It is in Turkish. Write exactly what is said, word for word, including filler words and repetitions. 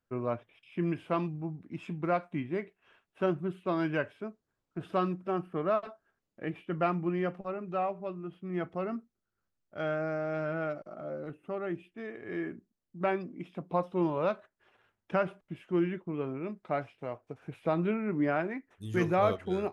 diyorlar. Şimdi sen bu işi bırak diyecek. Sen hırslanacaksın. Hırslandıktan sonra e, işte ben bunu yaparım, daha fazlasını yaparım. Ee, e, sonra işte e, ben işte patron olarak ters psikoloji kullanırım karşı tarafta. Hırslandırırım yani ve Yok daha abi. çoğunu